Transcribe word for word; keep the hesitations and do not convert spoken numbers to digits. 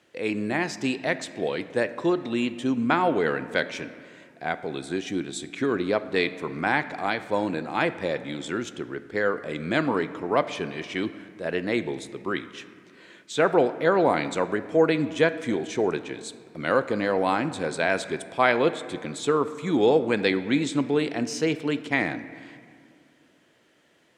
a nasty exploit that could lead to malware infection. Apple has issued a security update for Mac, iPhone, and iPad users to repair a memory corruption issue that enables the breach. Several airlines are reporting jet fuel shortages. American Airlines has asked its pilots to conserve fuel when they reasonably and safely can.